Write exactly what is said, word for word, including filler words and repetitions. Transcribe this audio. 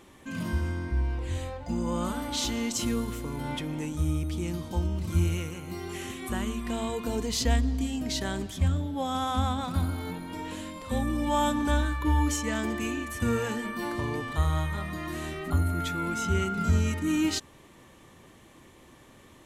我是秋风中的一片红叶，在高高的山顶上眺望，通往那故乡的村口旁，仿佛出现你的